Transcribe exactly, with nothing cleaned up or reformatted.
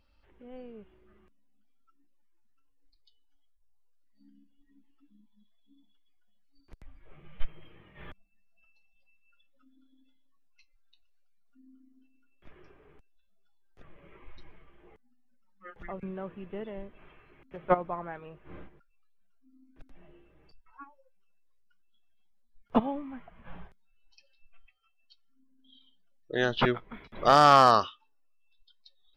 Yay! Oh no, he didn't. Just throw a bomb at me. Oh my. I got you. Ah!